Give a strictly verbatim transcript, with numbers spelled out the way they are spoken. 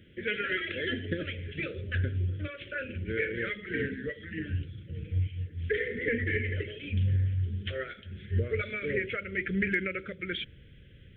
It doesn't really feel understand. Yeah, you got believe, you got believe. Alright. Well, I'm out here trying to make a million on a couple of